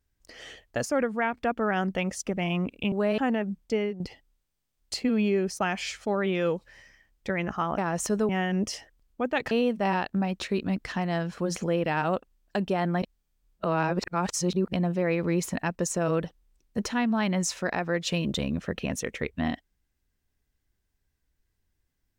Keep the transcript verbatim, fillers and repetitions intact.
that sort of wrapped up around Thanksgiving in a way kind of did to you slash for you during the holiday. Yeah, so the and what that way that my treatment kind of was laid out, again, like oh, I was talking to you in a very recent episode, the timeline is forever changing for cancer treatment.